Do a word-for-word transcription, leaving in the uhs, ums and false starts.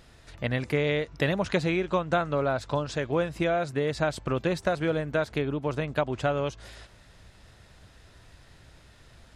en el que tenemos que seguir contando las consecuencias de esas protestas violentas que grupos de encapuchados